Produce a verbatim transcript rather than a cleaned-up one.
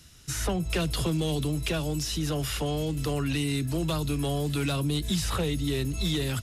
cent quatre morts, dont quarante-six enfants, dans les bombardements de l'armée israélienne hier.